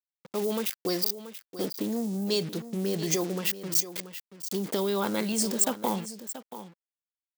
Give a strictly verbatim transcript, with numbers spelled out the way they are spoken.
algumas coisas. Algumas coisas. Eu tenho medo, medo de algumas coisas. Então eu analiso dessa forma.